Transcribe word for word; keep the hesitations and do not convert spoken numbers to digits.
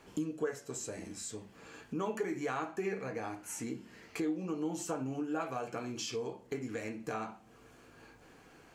in questo senso. Non crediate, ragazzi, che uno non sa nulla va al talent show e diventa